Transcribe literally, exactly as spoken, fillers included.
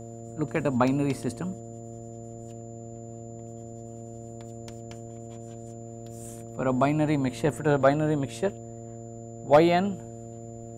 look at a binary system. For a binary mixture, if it is a binary mixture, yn